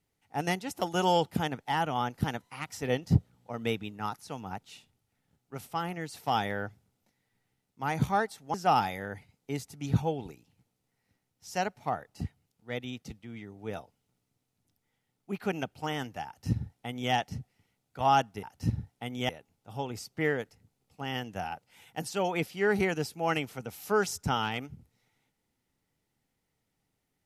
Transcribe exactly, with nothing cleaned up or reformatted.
And then just a little kind of add-on, kind of accident, or maybe not so much. Refiner's fire. My heart's one desire is to be holy, set apart, ready to do your will. We couldn't have planned that, and yet God did, and yet the Holy Spirit planned that. And so if you're here this morning for the first time,